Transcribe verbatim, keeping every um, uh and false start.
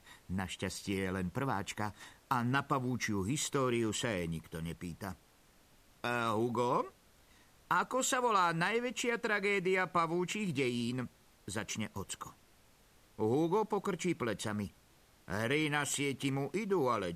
Našťastie je len prváčka a na pavúčiu históriu sa jej nikto nepýta. Uh, Hugo, ako sa volá najväčšia tragédia pavúčich dejín? Začne Ocko. Hugo pokrčí plecami. Hry na sieti mu idú, ale